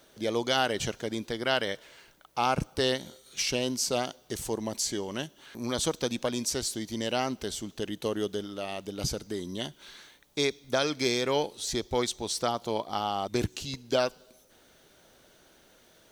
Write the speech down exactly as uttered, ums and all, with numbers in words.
dialogare, cerca di integrare arte, scienza e formazione, una sorta di palinsesto itinerante sul territorio della, della Sardegna, e da Alghero si è poi spostato a Berchidda,